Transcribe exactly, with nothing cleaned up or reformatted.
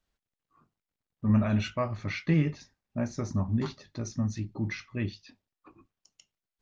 Wenn man eine Sprache versteht, heißt das noch nicht, dass man sie gut spricht.